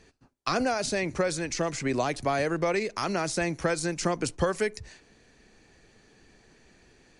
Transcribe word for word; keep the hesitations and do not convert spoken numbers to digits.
I'm not saying President Trump should be liked by everybody. I'm not saying President Trump is perfect.